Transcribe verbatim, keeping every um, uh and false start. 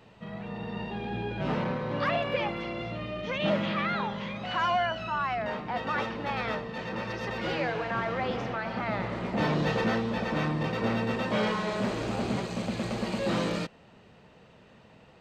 Isaac! Please help! Power of fire at my command. Disappear when I raise my hand.